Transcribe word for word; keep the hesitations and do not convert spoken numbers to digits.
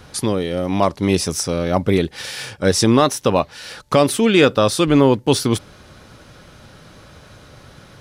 март месяц, апрель семнадцатого, к концу лета, особенно вот после